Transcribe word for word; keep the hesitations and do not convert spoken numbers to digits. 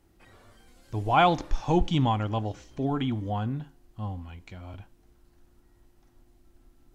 The wild Pokemon are level forty-one. Oh my god.